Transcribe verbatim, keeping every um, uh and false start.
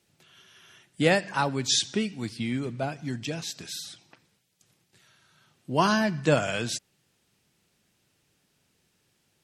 Yet I would speak with you about your justice. Why does